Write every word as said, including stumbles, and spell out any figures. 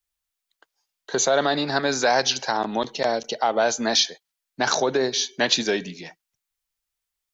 پسر من این همه زجر تحمل کرد که عوض نشه، نه خودش نه چیزای دیگه.